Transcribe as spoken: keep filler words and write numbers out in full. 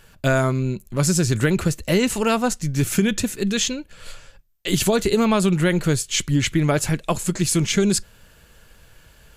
ähm, was ist das hier, Dragon Quest elf oder was? Die Definitive Edition. Ich wollte immer mal so ein Dragon Quest Spiel spielen, weil es halt auch wirklich so ein schönes